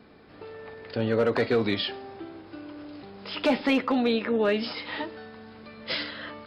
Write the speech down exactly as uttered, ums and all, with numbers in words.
Então e agora o que é que ele diz? Quer sair comigo hoje?